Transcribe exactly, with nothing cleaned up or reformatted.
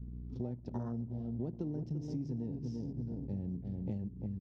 reflect on what the Lenten season is, and and and